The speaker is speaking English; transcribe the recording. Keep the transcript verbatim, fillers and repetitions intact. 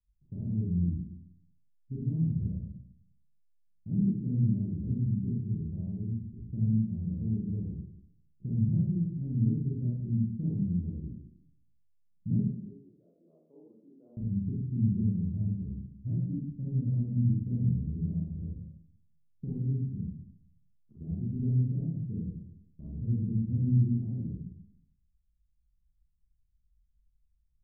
Finally, the process. Understanding our relationship to the Father, the Son, and the Holy Ghost can help us and lift us up in so many ways. Next week at the October two thousand sixteen General Conference helps expand our understanding of the Godhead. For instance, Gratitude on the Sabbath Day by President Henry B. Eyring.